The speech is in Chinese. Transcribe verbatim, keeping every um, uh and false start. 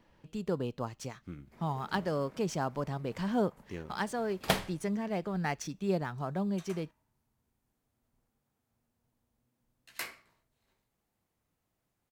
地都袂大只，嗯，吼、哦，啊，都介绍无通袂较好，对，啊，所以伫庄脚来讲，若饲猪的人吼，拢会即个。